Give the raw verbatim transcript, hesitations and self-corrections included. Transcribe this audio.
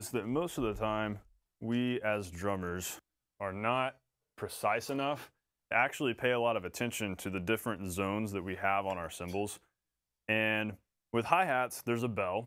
is that most of the time, we as drummers are not precise enough to actually pay a lot of attention to the different zones that we have on our cymbals. And with hi-hats, there's a bell,